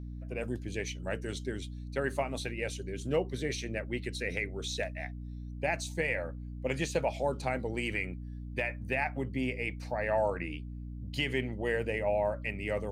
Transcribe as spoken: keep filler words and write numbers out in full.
at every position, right? There's, there's Terry Fontenot said it yesterday. There's no position that we could say, hey, we're set at. That's fair, but I just have a hard time believing that that would be a priority given where they are and the other